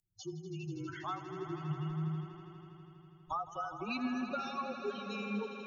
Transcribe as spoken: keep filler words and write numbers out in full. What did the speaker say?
من حميم أفبالباطل